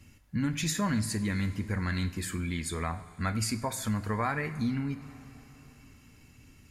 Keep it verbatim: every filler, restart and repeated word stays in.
Non ci sono insediamenti permanenti sull'isola, ma vi si possono trovare Inuit